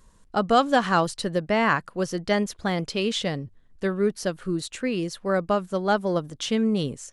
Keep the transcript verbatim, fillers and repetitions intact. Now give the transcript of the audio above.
Above the house to the back was a dense plantation, the roots of whose trees were above the level of the chimneys.